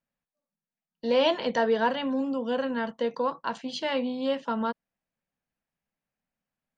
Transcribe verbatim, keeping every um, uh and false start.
Lehen eta Bigarren Mundu Gerren arteko afixa-egile famatua da.